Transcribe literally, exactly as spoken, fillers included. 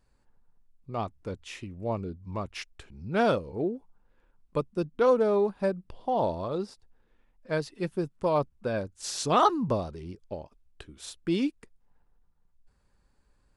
Not that she wanted much to know, but the dodo had paused, as if it thought that somebody ought to speak.